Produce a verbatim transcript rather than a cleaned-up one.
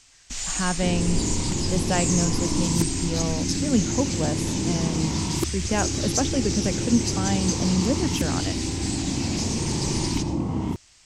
having this diagnosis made me feel really hopeless and freaked out, especially because I couldn't find any literature on it.